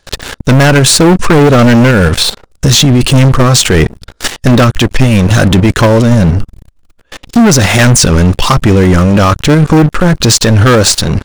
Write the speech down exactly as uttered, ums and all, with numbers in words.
The matter so preyed on her nerves that she became prostrate, and Doctor Payne had to be called in. He was a handsome and popular young doctor who had practiced in Hurlston